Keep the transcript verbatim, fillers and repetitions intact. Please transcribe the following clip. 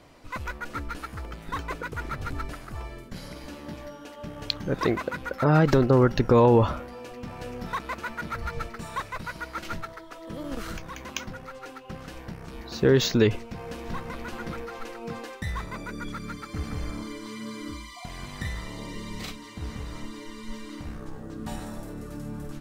I think I don't know where to go. Seriously.